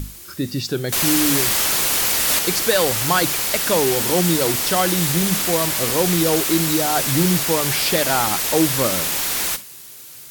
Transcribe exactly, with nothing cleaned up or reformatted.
Dit is de Mercurius. Ik speel Mike Echo Romeo Charlie Uniform Romeo India Uniform Sierra over.